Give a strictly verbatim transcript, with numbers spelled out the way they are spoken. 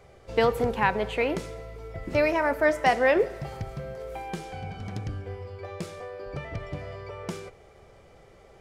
built-in cabinetry. Here we have our first bedroom.